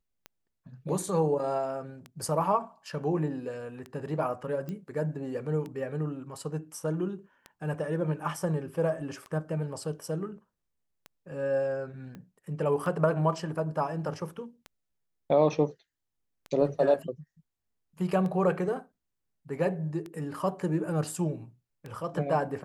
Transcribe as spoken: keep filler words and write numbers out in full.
بص هو بصراحة شابوه لل- للتدريب على الطريقة دي، بجد بيعملوا بيعملوا مصيدة التسلل. أنا تقريبا من أحسن الفرق اللي شفتها بتعمل مصيدة تسلل. أم، أنت لو خدت بالك من الماتش اللي فات بتاع إنتر شفته؟ اه شفت. ثلاثة أنت ثلاثة في في كام كورة كده، بجد الخط بيبقى مرسوم، الخط بتاع اه. الدفاع